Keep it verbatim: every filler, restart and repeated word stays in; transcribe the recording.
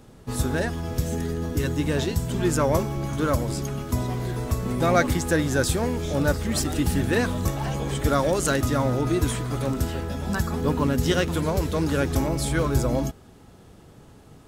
Ce verre et à dégager tous les arômes de la rose. Dans la cristallisation, on n'a plus cet effet vert puisque la rose a été enrobée de sucre candi. Donc on a directement, on tombe directement sur les arômes.